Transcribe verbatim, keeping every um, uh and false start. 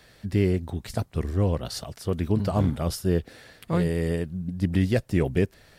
Det går knappt att röra sig, alltså. Det går inte mm. andas. Det, eh, det blir jättejobbigt.